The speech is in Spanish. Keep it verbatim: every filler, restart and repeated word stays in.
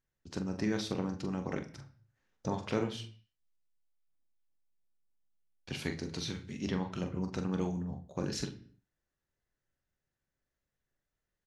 Alternativa es solamente una correcta. ¿Estamos claros? Perfecto, entonces iremos con la pregunta número uno. ¿Cuál es el